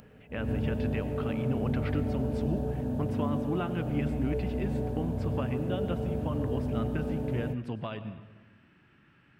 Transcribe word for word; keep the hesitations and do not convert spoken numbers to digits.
Er sicherte der Ukraine Unterstützung zu, und zwar so lange, wie es nötig ist, um zu verhindern, dass sie von Russland besiegt werden, so Biden.